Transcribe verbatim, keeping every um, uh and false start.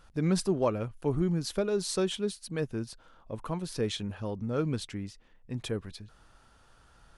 than Mister Waller, for whom his fellow socialists' methods of conversation held no mysteries interpreted.